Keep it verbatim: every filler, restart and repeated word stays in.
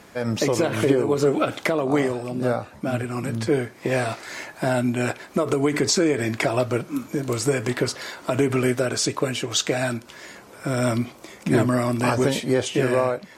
Um, exactly, there was a, a colour wheel oh, on the, yeah. mounted on it mm. too, yeah. And uh, not that we could see it in colour, but it was there because I do believe that a sequential scan um, camera yeah, on there. I which, think, yes, you're yeah, right.